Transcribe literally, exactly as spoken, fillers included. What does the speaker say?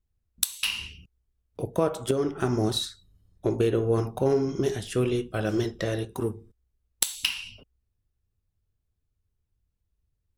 Okot John Amos obedo won kom me Acholi Parliamentary Group.